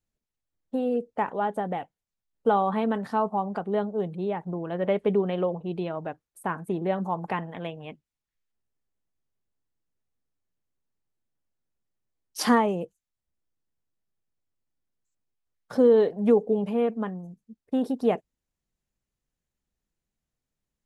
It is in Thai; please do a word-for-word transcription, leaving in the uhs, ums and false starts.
พี่กะว่าจะแบบรอให้มันเข้าพร้อมกับเรื่องอื่นที่อยากดูแล้วจะได้ไปดูในโรงทีเดียวแบบสามสี่เรื่องพร้อมกันอะไรเงี้ยใช่คืออยู่กรุงเทพมันพี่ขี้เกียจ